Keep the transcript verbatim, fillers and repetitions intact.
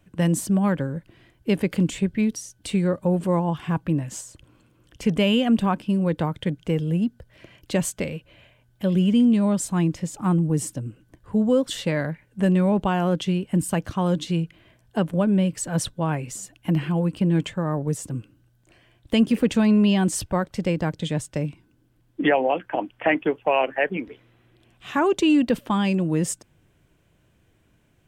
then smarter if it contributes to your overall happiness. Today, I'm talking with Doctor Dilip Jeste, a leading neuroscientist on wisdom, who will share the neurobiology and psychology of what makes us wise and how we can nurture our wisdom. Thank you for joining me on Spark today, Doctor Jeste. You're welcome. Thank you for having me. How do you define wisdom?